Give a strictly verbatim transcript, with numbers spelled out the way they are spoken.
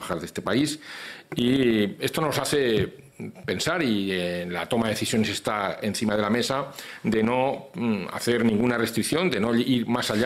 de este país, y esto nos hace pensar, y eh, la toma de decisiones está encima de la mesa, de no mm, hacer ninguna restricción, de no ir más allá